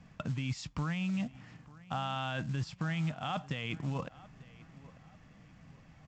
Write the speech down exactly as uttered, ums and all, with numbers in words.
the spring, uh, the spring update will.